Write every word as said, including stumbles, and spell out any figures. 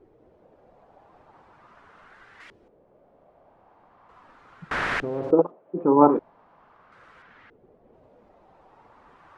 شوارع